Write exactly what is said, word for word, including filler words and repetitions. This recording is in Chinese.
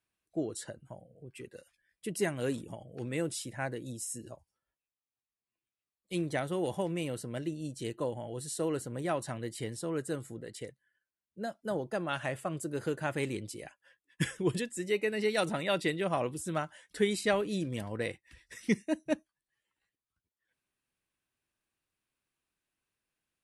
过程哦，我觉得就这样而已哦，我没有其他的意思哦。硬假如说我后面有什么利益结构哦，我是收了什么药厂的钱，收了政府的钱，那那我干嘛还放这个喝咖啡连结啊？我就直接跟那些药厂要钱就好了，不是吗？推销疫苗嘞。